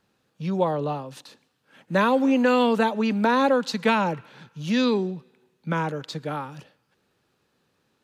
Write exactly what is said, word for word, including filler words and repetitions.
You are loved. Now we know that we matter to God. You matter to God.